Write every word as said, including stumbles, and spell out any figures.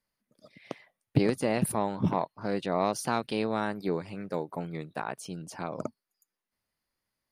表姐放學去左筲箕灣耀興道公園打韆鞦